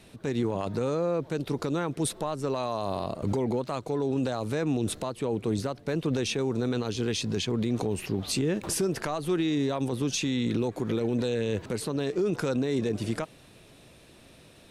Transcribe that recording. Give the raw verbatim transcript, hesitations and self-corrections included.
Perioadă, pentru că noi am pus pază la Golgota, acolo unde avem un spațiu autorizat pentru deșeuri nemenajere și deșeuri din construcție. Sunt cazuri, am văzut și locurile unde persoane încă neidentificate